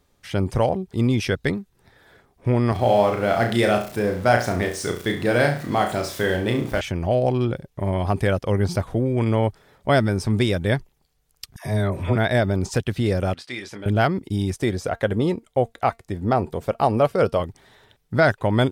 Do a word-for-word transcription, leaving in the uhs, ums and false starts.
central i Nyköping. Hon har agerat verksamhetsuppbyggare, marknadsföring, personal och hanterat organisation och, och även som vd. Hon är även certifierad styrelsemedlem i Styrelseakademin och aktiv mentor för andra företag. Välkommen